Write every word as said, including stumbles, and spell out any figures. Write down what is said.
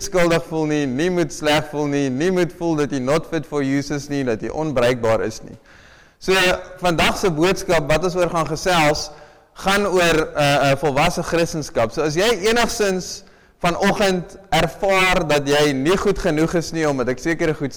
skuldig voel nie, nie moet sleg voel nie, nie moet voel dat jy not fit for use is nie, dat jy onbruikbaar is nie. So, vandag se boodskap, wat ons oor gaan gesels, gaan oor uh, uh, volwasse Christenskap. So, as jy enigszins vanoggend ervaar dat jy nie goed genoeg is nie, omdat ek sekere goed